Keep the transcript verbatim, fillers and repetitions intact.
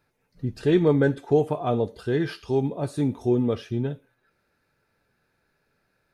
Die Drehmomentkurve einer Drehstrom-Asynchronmaschine